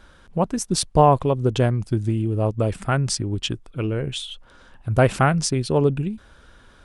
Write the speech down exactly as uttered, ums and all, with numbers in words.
What is the sparkle of the gem to thee without thy fancy which it allures? And thy fancy is all a dream?